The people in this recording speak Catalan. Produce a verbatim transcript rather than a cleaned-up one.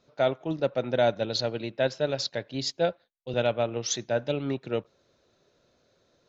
El càlcul dependrà de les habilitats de l'escaquista o de la velocitat del microprocessador.